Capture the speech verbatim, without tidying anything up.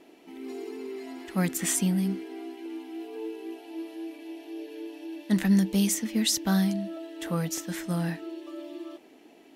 towards the ceiling. And from the base of your spine towards the floor.